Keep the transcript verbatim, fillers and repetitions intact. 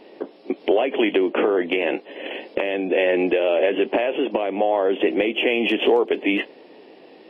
likely to occur again. And, and uh, as it passes by Mars, it may change its orbit. These